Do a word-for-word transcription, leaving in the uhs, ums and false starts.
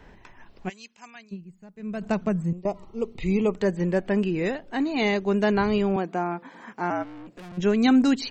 Ani phamani gi sapemba takpa zinda phi lopta zinda tangi ani gonda nang yongwa ta jo nyamdu